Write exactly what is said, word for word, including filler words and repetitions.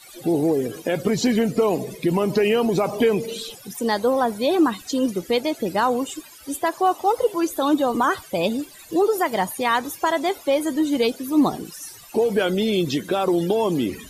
É preciso, então, que mantenhamos atentos. O senador Lazier Martins, do P D T gaúcho, destacou a contribuição de Omar Terry, um dos agraciados para a defesa dos direitos humanos. Coube a mim indicar um nome